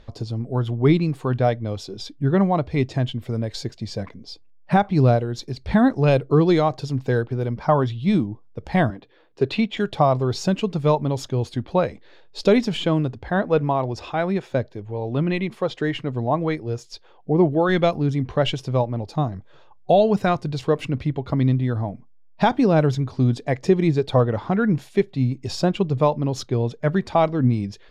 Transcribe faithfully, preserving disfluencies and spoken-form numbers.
autism or is waiting for a diagnosis, you're going to want to pay attention for the next sixty seconds. Happy Ladders is parent-led early autism therapy that empowers you, the parent, to teach your toddler essential developmental skills through play. Studies have shown that the parent-led model is highly effective while eliminating frustration over long wait lists or the worry about losing precious developmental time, all without the disruption of people coming into your home. Happy Ladders includes activities that target one hundred fifty essential developmental skills every toddler needs